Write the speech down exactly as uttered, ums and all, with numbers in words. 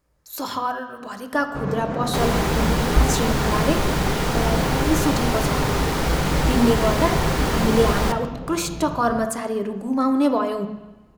सहरभरिका खुद्रा पसलहरूको निर्माण श्रृङ्खलाले रिस उठेको छ। तिनले गर्दा हामीले हाम्रा उत्कृष्ट कर्मचारीहरू गुमाउने भयौँ।